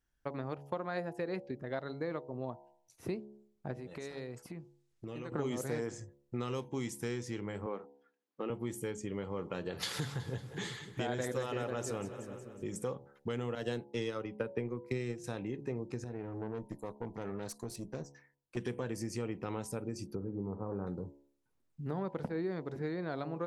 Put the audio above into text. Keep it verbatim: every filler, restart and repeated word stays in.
La mejor forma es hacer esto y te agarra el dedo y lo acomoda. ¿Sí? Así que Exacto. sí, No siento lo que lo mejor pudiste, es eso. dec- no lo pudiste decir mejor. No lo pudiste decir mejor, Brian. Dale, Tienes toda gracias, la razón. gracias. ¿Listo? Bueno, Brian, eh, ahorita tengo que salir, tengo que salir un momentico a comprar unas cositas. ¿Qué te parece si ahorita más tardecito seguimos hablando? No, me parece bien, me parece bien. Hablamos un